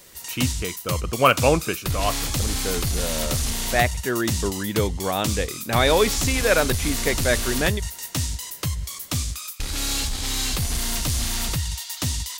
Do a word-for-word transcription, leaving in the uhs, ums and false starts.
cheesecake, though, but the one at Bonefish is awesome. Somebody says, uh, Factory Burrito Grande. Now, I always see that on the Cheesecake Factory menu.